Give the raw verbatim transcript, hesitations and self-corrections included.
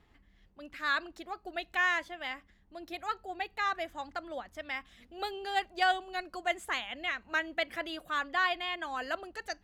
มึงท้ามึงคิดว่ากูไม่กล้าใช่ไหมมึงคิดว่ากูไม่กล้าไปฟ้องตำรวจใช่ไหมมึงเงินยืมเงินกูเป็นแสนเนี่ยมันเป็นคดีความได้แน่นอนแล้วมึงก็จะ